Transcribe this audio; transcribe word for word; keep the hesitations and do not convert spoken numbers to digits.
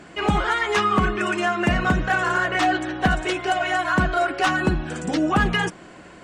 Hanyut, dunia memang tak adil, tapi kau yang aturkan. Buangkan